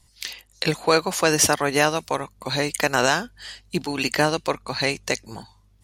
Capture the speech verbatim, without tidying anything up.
El juego fue desarrollado por Koei Canada y publicado por Koei Tecmo.